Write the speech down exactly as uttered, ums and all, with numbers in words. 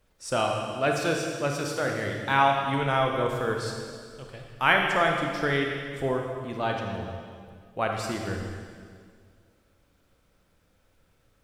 So let's just let's just start here. Al, you and I will go first. Okay. I am trying to trade for Elijah Moore, wide receiver.